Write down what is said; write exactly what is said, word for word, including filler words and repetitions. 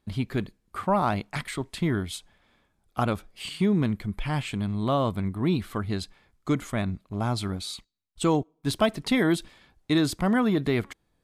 He could cry actual tears out of human compassion and love and grief for his good friend Lazarus. So, despite the tears, it is primarily a day of